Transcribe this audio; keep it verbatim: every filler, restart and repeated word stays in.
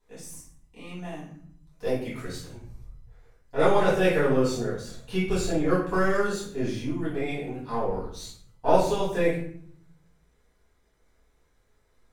this. Amen. Thank you, Kristen. And I want to thank our listeners. Keep us in your prayers as you remain in ours. Also, thank